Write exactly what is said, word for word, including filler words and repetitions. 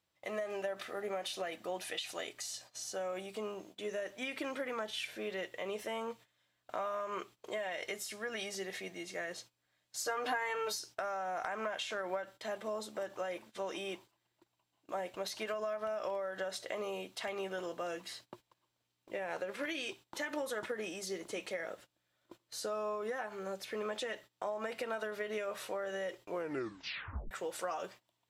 and then they're pretty much like goldfish flakes. So you can do that. You can pretty much feed it anything. Um, yeah, it's really easy to feed these guys. Sometimes, uh, I'm not sure what tadpoles, but like they'll eat like mosquito larvae or just any tiny little bugs. Yeah, they're pretty, tadpoles are pretty easy to take care of. So yeah, that's pretty much it. I'll make another video for the actual frog.